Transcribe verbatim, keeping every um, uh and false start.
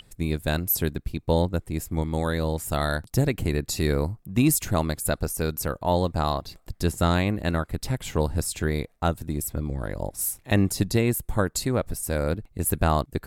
the events or the people that these memorials are dedicated to, these Trail Mix episodes are all about the design and architectural history of these memorials. And today's part two episode is about the